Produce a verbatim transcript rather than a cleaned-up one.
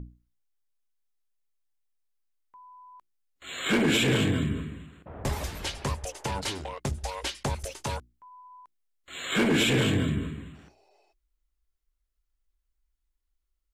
Finish him! Finish him!